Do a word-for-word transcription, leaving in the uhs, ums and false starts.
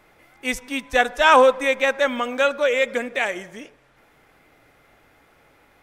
इसकी चर्चा होती है, कहते हैं मंगल को एक घंटे आई थी,